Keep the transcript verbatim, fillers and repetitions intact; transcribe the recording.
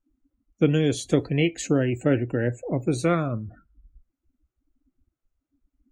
The nurse took an X-ray photograph of his arm.